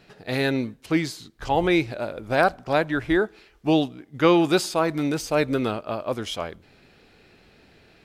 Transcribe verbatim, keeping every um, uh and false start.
and please call me uh, that. Glad you're here. We'll go this side and this side and then the uh, other side.